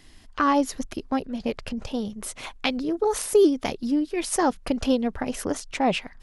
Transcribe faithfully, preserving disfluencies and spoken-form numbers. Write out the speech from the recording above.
eyes with the ointment it contains, and you will see that you yourself contain a priceless treasure.